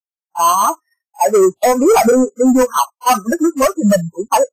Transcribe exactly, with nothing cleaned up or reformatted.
đó. Tại vì em biết là đi đi du học ở một đất nước mới thì mình cũng phải